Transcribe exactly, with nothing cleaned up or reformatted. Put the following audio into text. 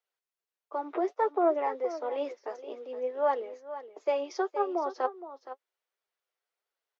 Compuesta por grandes solistas individuales, se hizo famosa